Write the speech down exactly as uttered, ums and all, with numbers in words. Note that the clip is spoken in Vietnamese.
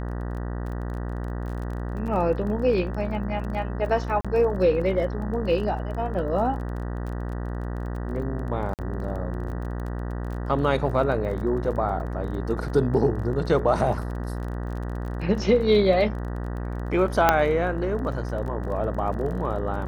Đúng rồi, tôi muốn cái gì cũng phải nhanh nhanh nhanh cho nó xong cái công việc đi để tôi không có nghĩ ngợi tới nó nữa. Nhưng mà uh, hôm nay không phải là ngày vui cho bà, tại vì tôi có tin buồn tôi nói cho bà. Chứ gì vậy? Cái website á, nếu mà thật sự mà gọi là bà muốn mà làm